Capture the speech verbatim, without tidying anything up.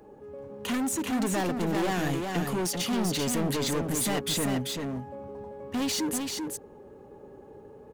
Cancer can develop in the eye and cause changes in visual perception. Patients